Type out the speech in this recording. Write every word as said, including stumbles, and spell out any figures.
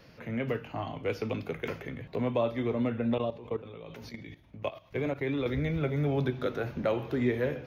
रखेंगे, बट हाँ वैसे बंद करके रखेंगे। तो मैं बात क्यों करूँ, मैं डंडा लाता हूँ, कर्टन लगा दूँ सीधी बात, लेकिन अकेले लगेंगे नहीं लगेंगे वो दिक्कत है। डाउट तो ये है